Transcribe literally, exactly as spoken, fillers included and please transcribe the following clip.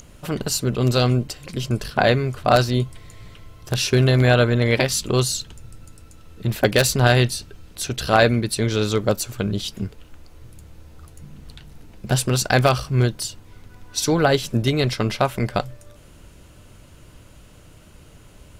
ist mit unserem täglichen Treiben quasi das Schöne mehr oder weniger restlos in Vergessenheit zu treiben, beziehungsweise sogar zu vernichten. Dass man das einfach mit so leichten Dingen schon schaffen kann.